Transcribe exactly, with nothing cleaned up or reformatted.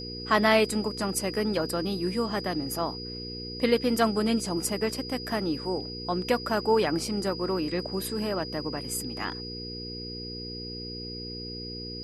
하나의 중국 정책은 여전히 유효하다면서 필리핀 정부는 정책을 채택한 이후 엄격하고 양심적으로 이를 고수해왔다고 말했습니다.